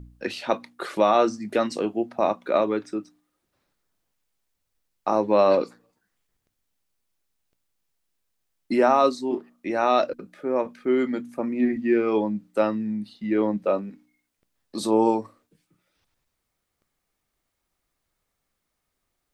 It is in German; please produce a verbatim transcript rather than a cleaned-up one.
Ich habe quasi ganz Europa abgearbeitet. Aber ja, so, ja, peu à peu mit Familie und dann hier und dann so.